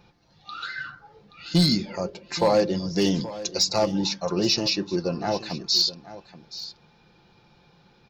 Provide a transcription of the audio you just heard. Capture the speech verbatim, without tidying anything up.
He had tried in vain to establish a relationship with an alchemist.